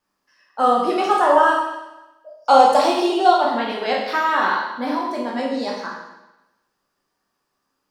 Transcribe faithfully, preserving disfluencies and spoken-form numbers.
เออพี่ไม่เข้าใจว่าเออจะให้พี่เลือกมาทำไมในเว็บถ้าในห้องจริงมันไม่มีอะค่ะ